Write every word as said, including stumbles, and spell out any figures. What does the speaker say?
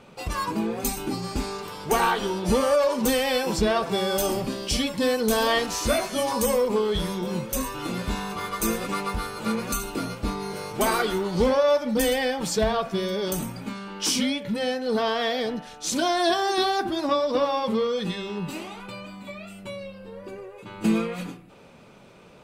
While your world lives out there, cheating lines circle over you. While your other man's out there, cheating and lying, snapping all over you.